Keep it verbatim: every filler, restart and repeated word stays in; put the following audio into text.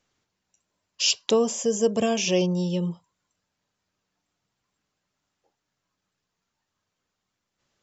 Что с изображением?